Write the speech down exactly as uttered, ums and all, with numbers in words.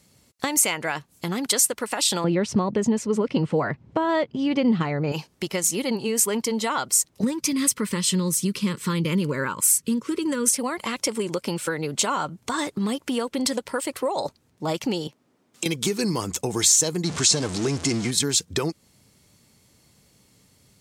I'm Sandra, and I'm just the professional your small business was looking for. But you didn't hire me because you didn't use LinkedIn Jobs. LinkedIn has professionals you can't find anywhere else, including those who aren't actively looking for a new job, but might be open to the perfect role, like me. In a given month, over seventy percent of LinkedIn users don't...